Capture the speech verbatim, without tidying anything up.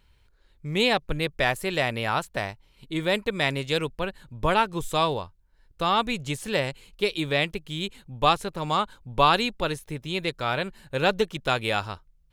में अपने पैसे लैने आस्तै इवेंट मैनेजर उप्पर बड़ा गुस्सा होआ तां बी जिसलै के इवेंट गी बस्स थमां बाह्‌री परिस्थितियें दे कारण रद्द कीता गेआ हा।